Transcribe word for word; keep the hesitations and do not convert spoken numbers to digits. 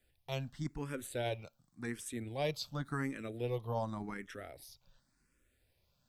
and people have said they've seen lights flickering and a little girl in a white dress.